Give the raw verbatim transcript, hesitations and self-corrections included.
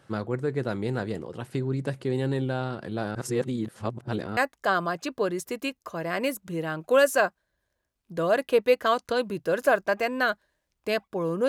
Me acuerdo que también habían otras figuritas que venían en la, en la serie. त्यांत कामाची परिस्थिती खऱ्यांनीच भिरांकूळ आसा. दर खेपेक हांव थंय भितर सरतां तेन्ना तें पळोवनूच